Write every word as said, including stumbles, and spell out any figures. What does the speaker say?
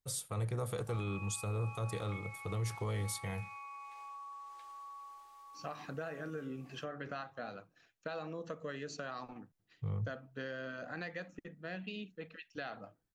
بس فانا كده فئة المستهدفة بتاعتي قلت، فده مش كويس يعني. صح، ده يقلل الانتشار بتاعك فعلا. فعلا نقطة كويسة يا عمرو. مم. طب آه، أنا جت في دماغي فكرة لعبة.